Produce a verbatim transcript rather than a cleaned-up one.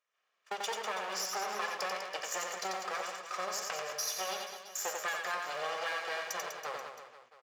Future Primary School Content Executive Gulf Coast and Sri Sivaga Vinaya Temple.